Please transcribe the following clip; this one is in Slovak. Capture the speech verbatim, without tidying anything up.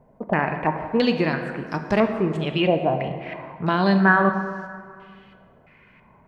Oltár, tak filigransky a precízne vyrezaný, má len málo